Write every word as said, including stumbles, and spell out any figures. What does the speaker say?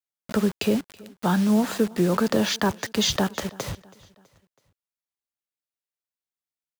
Die Brücke war nur für Bürger der Stadt gestattet.